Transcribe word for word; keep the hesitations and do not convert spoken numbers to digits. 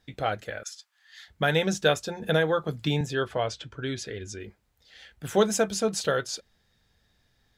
podcast. My name is Dustin, and I work with Dean Zierfoss to produce A to Z. Before this episode starts,